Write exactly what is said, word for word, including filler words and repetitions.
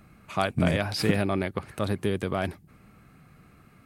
haittaa ja siihen on niin kuin tosi tyytyväinen.